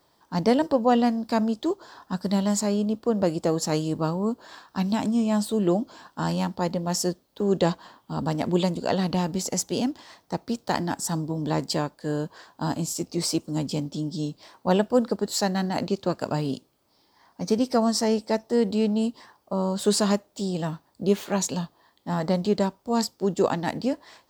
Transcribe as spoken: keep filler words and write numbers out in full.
Ha, dalam perbualan kami tu, ha, kenalan saya ni pun bagi tahu saya bahawa anaknya yang sulung, ha, yang pada masa tu dah ha, banyak bulan jugalah dah habis S P M, tapi tak nak sambung belajar ke ha, institusi pengajian tinggi. Walaupun keputusan anak dia tu agak baik. Ha, jadi kawan saya kata dia ni uh, susah hati lah, dia frust lah. Ha, dan dia dah puas pujuk anak dia